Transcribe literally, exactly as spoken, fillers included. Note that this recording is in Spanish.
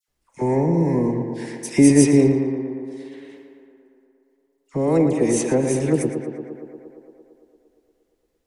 Oh, sí, sí, sí. Oh, interesante.